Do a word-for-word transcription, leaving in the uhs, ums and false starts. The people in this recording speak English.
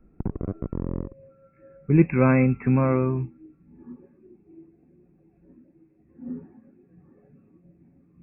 Will it rain tomorrow?